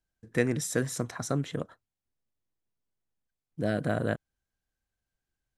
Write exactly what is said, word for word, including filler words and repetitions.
التاني لسه لسه متحسمش بقى. ده ده ده